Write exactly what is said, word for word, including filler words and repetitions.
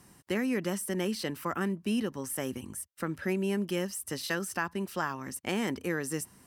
They're your destination for unbeatable savings, from premium gifts to show-stopping flowers and irresistible